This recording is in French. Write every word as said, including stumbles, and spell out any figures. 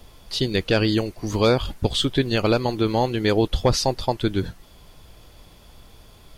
Tine Carillon-Couvreur pour soutenir l'amendement numéro trois cent trente-deux.